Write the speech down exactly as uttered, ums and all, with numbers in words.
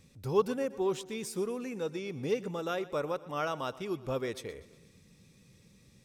ધોધને પોષતી સુરુલી નદી મેઘમલાઈ પર્વતમાળામાંથી ઉદ્ભવે છે.